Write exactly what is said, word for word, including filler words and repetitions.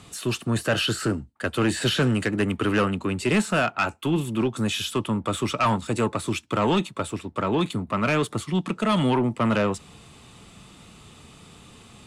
слушает мой старший сын, который совершенно никогда не проявлял никакого интереса, а тут вдруг, значит, что-то он послушал. А, он хотел послушать про Локи, послушал про Локи, ему понравилось, послушал про Карамору, ему понравилось.